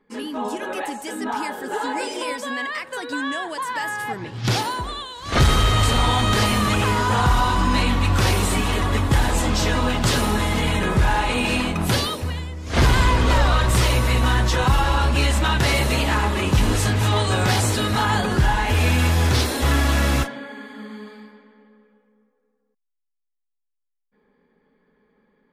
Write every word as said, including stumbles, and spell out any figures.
I mean, you don't get to disappear for three years and then act like you know what's best for me. Don't blame me, love made me crazy. If it doesn't, you ain't doing it right. Lord, save me, my drug is my baby. I'll be using for the rest of my life.